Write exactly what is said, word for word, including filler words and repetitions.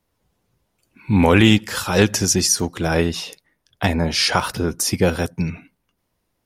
Molly krallte sich sogleich eine Schachtel Zigaretten.